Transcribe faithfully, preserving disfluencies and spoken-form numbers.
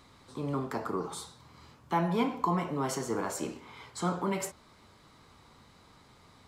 y nunca crudos. También come nueces de Brasil. Son un